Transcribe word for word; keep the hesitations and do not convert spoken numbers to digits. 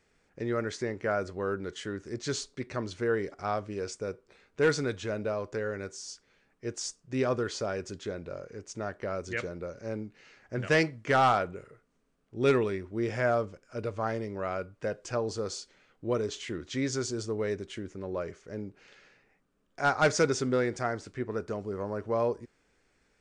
and you understand God's word and the truth, it just becomes very obvious that there's an agenda out there, and it's it's the other side's agenda. It's not God's yep. agenda. And and no. thank God, literally, we have a divining rod that tells us what is truth. Jesus is the way, the truth, and the life. And I've said this a million times to people that don't believe. I'm like, well,